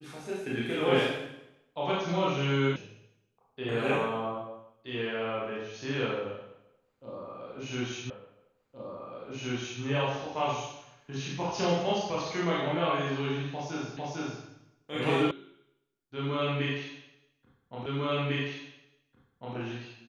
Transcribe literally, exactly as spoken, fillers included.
Français, c'était de quelle origine? Ouais. En fait, moi, je et Ok. euh, et euh, ben, tu sais, euh, euh, je suis euh, je suis né en France. Enfin, je, je suis parti en France parce que ma grand-mère avait des origines françaises. Et Ok. moi de de Molenbeek, en de Molenbeek, en Belgique.